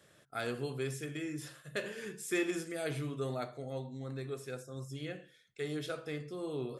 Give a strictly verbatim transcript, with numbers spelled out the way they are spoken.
Aí eu vou ver se eles se eles me ajudam lá com alguma negociaçãozinha, que aí eu já tento